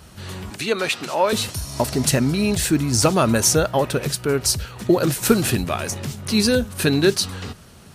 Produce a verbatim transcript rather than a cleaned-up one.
Wir möchten euch auf den Termin für die Sommermesse Auto Experts O M fünf hinweisen. Diese findet